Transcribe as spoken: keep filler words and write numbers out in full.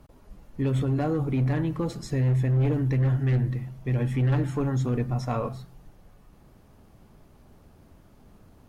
Los soldados británicos se defendieron tenazmente, pero al final fueron sobrepasados.